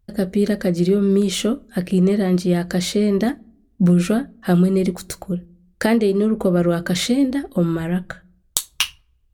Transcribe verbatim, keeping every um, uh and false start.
Akapiira kagiri omu maisho akaine erangi ya kashenda, bujwa hamwe n'erikutukura kandi aine orukoba rwa kashenda omu maraka.